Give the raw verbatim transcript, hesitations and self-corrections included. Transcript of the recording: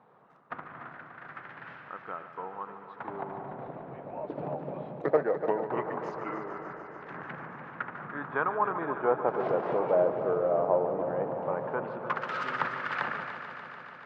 I've got bow hunting skills. We've lost alphas. I got bow hunting skills. Dude, Jenna wanted me to dress up as that so bad for uh, Halloween, right? But I couldn't.